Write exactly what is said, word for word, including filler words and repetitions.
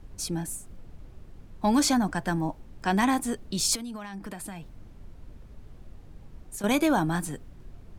します。保護者の方も必ず一緒にご覧ください。それではまず